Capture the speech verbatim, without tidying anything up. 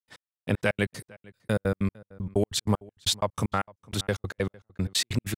En uiteindelijk um, wordt zeg maar, de stap gemaakt om te zeggen, oké, okay, we hebben een significant